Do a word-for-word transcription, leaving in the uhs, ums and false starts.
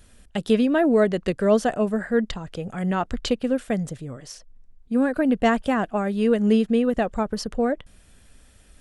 I give you my word that the girls I overheard talking are not particular friends of yours. You aren't going to back out, are you, and leave me without proper support?"